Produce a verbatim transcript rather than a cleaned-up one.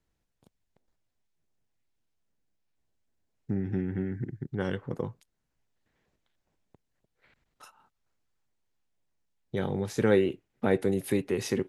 うん、うん、うん、うん、なるほど。いや、面白いバイトについて知る